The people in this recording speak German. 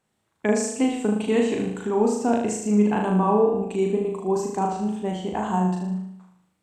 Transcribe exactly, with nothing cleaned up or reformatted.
Östlich von Kirche und Kloster ist die mit einer Mauer umgebene große Gartenfläche erhalten.